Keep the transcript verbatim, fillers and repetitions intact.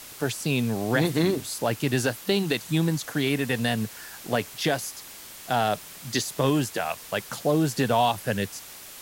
foreseen refuse. Mm-hmm. Like it is a thing that humans created and then like just uh, disposed of, like closed it off, and it's